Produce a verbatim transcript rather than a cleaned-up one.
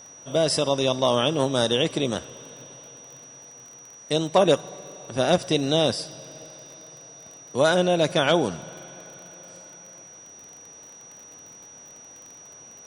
عباس رضي الله عنهما لعكرمة: انطلق فأفتي الناس وأنا لك عون.